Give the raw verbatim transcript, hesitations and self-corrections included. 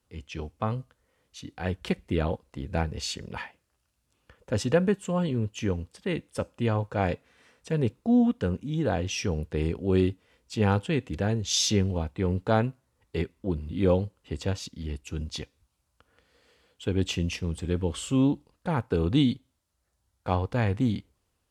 的石邦，是爱刻条伫咱的心内。但是咱要怎样将这个十条诫，这样久长以来上帝话，真做伫咱生活中间的运用，或者是伊的准则。所以要亲像一个牧师教导你、交代你，